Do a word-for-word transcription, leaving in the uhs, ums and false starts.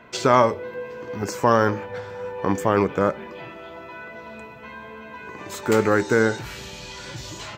It's out. It's fine. I'm fine with that. It's good right there.